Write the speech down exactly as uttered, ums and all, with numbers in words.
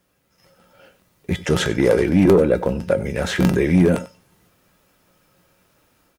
Esto sería debido a la contaminación debida